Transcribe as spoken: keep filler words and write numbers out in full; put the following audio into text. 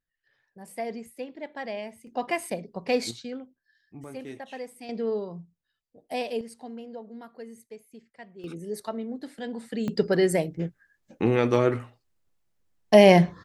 Na série sempre aparece, qualquer série, qualquer estilo, Um sempre tá banquete. aparecendo é, eles comendo alguma coisa específica deles. Eles comem muito frango frito, por exemplo. Hum, adoro. É.